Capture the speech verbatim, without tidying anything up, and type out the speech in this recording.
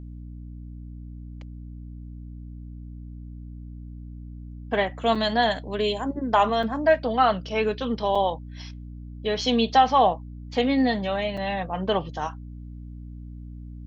그래, 그러면은 우리 한, 남은 한 달 동안 계획을 좀 더 열심히 짜서 재밌는 여행을 만들어 보자.